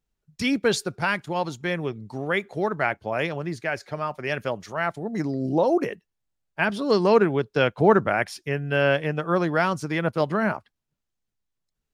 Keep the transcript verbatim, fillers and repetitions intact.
deepest the Pac twelve has been with great quarterback play. And when these guys come out for the N F L draft, we're going to be loaded, absolutely loaded with uh, quarterbacks in, uh, in the early rounds of the N F L draft.